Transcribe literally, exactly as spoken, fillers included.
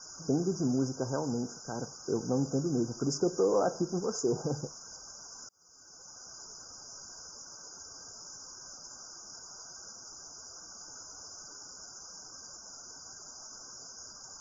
Entendo de música realmente, cara. Eu não entendo mesmo. Por isso que eu tô aqui com você.